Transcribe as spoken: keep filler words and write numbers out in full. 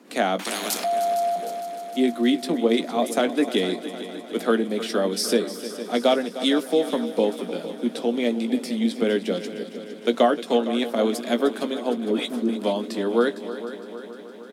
cab. He agreed to wait outside the gate with her to make sure I was safe. I got an earful from both of them, who told me I needed to use better judgment. The guard told me if I was ever coming home late from doing volunteer work,